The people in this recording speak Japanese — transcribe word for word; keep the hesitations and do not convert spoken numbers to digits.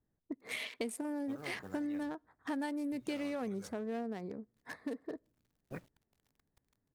え、そん驚く何よ。そんな鼻に抜けるように喋らないよ。え？